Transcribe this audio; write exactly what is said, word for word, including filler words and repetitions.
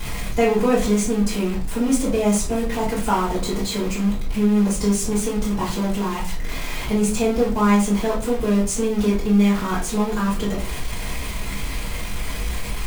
They were worth listening to, for Mister Bear spoke like a father to the children whom he was dismissing to the battle of life, and his tender, wise and helpful words lingered in their hearts long after the